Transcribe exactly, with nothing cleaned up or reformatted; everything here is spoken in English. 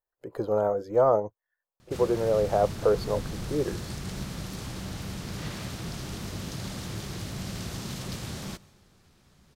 because when I was young, people didn't really have personal computers.